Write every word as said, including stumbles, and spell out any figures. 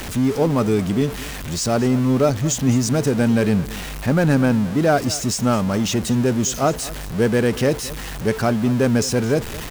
fi olmadığı gibi Risale-i Nur'a hüsnü hizmet edenlerin hemen hemen bila istisna maişetinde vüs'at ve bereket ve kalbinde meserret